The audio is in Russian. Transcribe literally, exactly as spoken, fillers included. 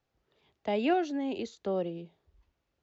таежные истории